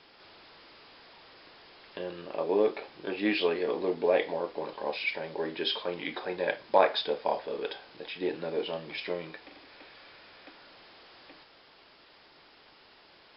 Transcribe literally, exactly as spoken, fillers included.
And I look, there's usually a little black mark going across the string where you just clean you clean that black stuff off of it that you didn't know that was on your string.